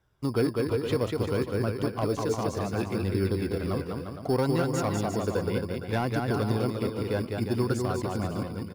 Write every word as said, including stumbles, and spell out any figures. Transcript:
ഭക്ഷ്യവസ്തുക്കൾ, മറ്റു അവശ്യ സാധനങ്ങൾ എന്നിവയുടെ വിതരണം കുറഞ്ഞ സമയം കൊണ്ട് തന്നെ രാജ്യത്തുടനീളം എത്തിക്കാൻ ഇതിലൂടെ സാധിക്കുമെന്നും